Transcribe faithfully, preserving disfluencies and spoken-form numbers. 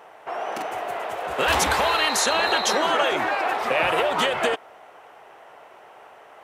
That's caught inside the twenty. And he'll get this.